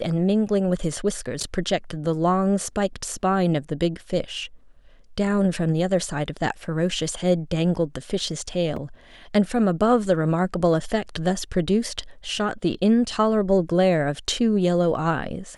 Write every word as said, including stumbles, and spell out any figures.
and mingling with his whiskers projected the long, spiked spine of the big fish. Down from the other side of that ferocious head dangled the fish's tail, and from above the remarkable effect thus produced shot the intolerable glare of two yellow eyes.